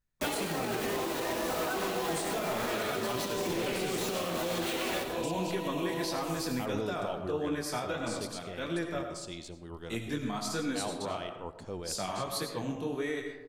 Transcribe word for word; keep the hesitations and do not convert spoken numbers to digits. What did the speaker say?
वो उनके बंगले के सामने से निकलता तो उन्हें सादा नमस्कार कर लेता। एक दिन मास्टर ने सोचा साहब से कहूं तो वे